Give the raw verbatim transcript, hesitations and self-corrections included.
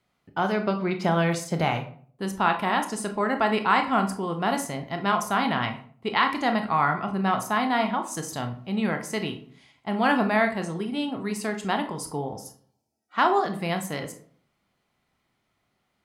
other book retailers today. This podcast is supported by the Icahn School of Medicine at Mount Sinai, the academic arm of the Mount Sinai Health System in New York City, and one of America's leading research medical schools. How will advances